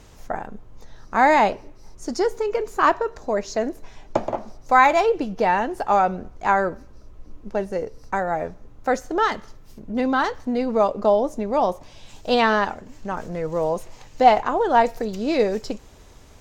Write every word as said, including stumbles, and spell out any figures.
from. All right, so just think in type of portions. Friday begins um, our, what is it, our uh, first of the month. New month, new ro- goals, new rules. And not new rules, but I would like for you to